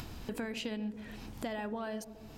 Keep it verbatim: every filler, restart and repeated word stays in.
the version that I was.